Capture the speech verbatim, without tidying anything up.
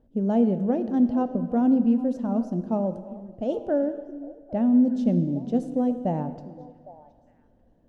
He lighted right on top of Brownie Beaver's house and called, "Paper!" down the chimney, just like that.